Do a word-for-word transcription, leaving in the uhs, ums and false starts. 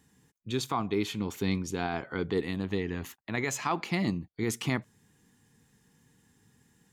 just foundational things that are a bit innovative. And I guess how can, I guess camp